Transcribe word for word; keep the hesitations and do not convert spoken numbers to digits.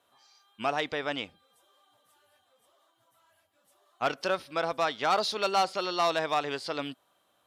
मलाई पई वञे। हर तरफ़ मरहबा या रसूल अल्लाह सल्लल्लाहु अलैहि वसल्लम